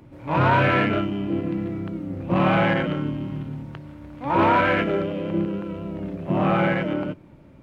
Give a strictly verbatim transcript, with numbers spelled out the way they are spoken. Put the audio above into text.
Pinen, pinen, pinen, pinen.